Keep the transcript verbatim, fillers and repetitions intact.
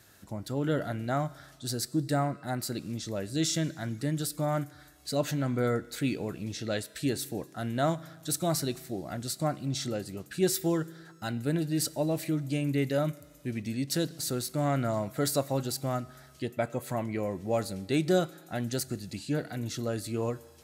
controller. And now just scoot down and select initialization, and then just go on to option number three, or initialize P S four. And now just go and select full and just go and initialize your P S four. And when it is, all of your game data will be deleted. So it's gone. Uh, first of all, just go and get backup from your Warzone data and just go to here and initialize your